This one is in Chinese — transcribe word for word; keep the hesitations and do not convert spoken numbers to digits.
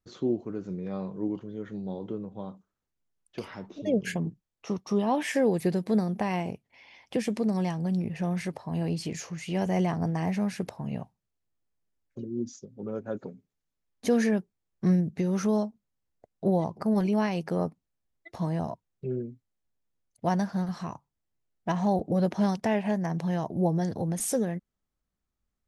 醋或者怎么样，如果中间有什么矛盾的话，就还挺。那有什么？主主要是我觉得不能带，就是不能两个女生是朋友一起出去，要带两个男生是朋友。什么意思？我没有太懂。就是嗯，比如说我跟我另外一个朋友嗯玩的很好，然后我的朋友带着她的男朋友，我们我们四个人